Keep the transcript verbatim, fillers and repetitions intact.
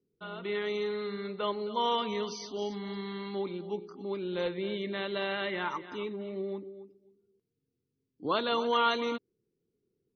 عند الله الصم البكم الذين لا يعقلون ولو علم